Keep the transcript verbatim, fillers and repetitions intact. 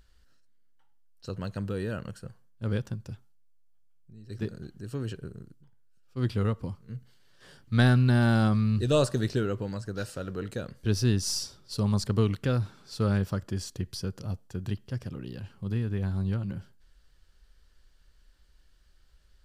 Så att man kan böja den också. Jag vet inte. Det, det får vi får vi klura på. Mm. Men um, idag ska vi klura på om man ska deffa eller bulka. Precis. Så om man ska bulka så är faktiskt tipset att dricka kalorier. Och det är det han gör nu.